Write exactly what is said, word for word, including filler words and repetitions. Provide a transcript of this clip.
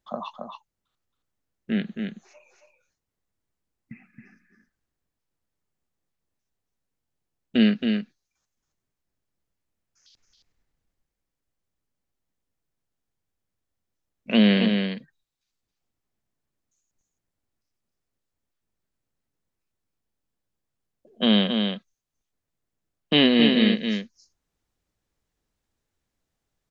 很好，很好。嗯嗯。嗯嗯。嗯嗯。嗯嗯。嗯嗯嗯嗯。